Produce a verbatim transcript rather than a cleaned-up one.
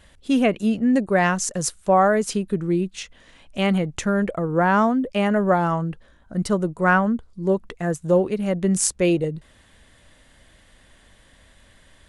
He had eaten the grass as far as he could reach, and had turned around and around until the ground looked as though it had been spaded.